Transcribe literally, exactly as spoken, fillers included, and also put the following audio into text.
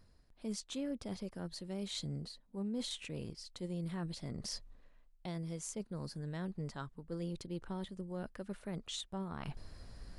His geodetic observations were mysteries to the inhabitants, and his signals on the mountaintop were believed to be part of the work of a French spy.